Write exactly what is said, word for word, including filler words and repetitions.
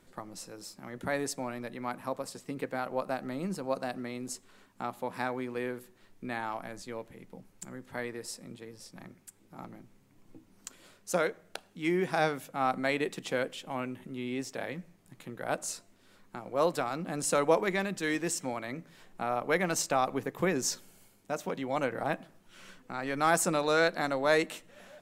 promises. And we pray this morning that you might help us to think about what that means and what that means uh, for how we live now as your people. And we pray this in Jesus' name. Amen. So you have uh, made it to church on New Year's Day. Congrats. Uh, well done. And so what we're going to do this morning, uh, we're going to start with a quiz. That's what you wanted, right? Uh, you're nice and alert and awake.